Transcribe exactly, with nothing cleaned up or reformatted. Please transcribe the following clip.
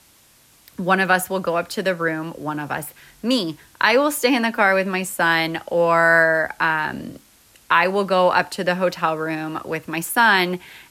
One of us will go up to the room, one of us, me, I will stay in the car with my son, or um, I will go up to the hotel room with my son,